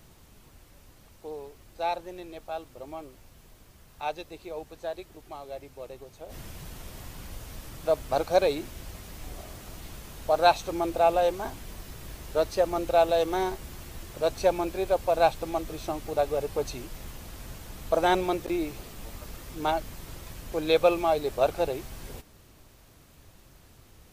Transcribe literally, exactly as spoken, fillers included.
को चार दिने नेपाल भ्रमण आजदेखि औपचारिक रूपमा अगाडि बढेको छ र भर्खरै परराष्ट्र मन्त्रालयमा रक्षा मन्त्रालयमा रक्षा मन्त्री र परराष्ट्र मन्त्रीसँग कुरा गरेपछि प्रधानमन्त्रीमा को लेभलमा अहिले भर्खरै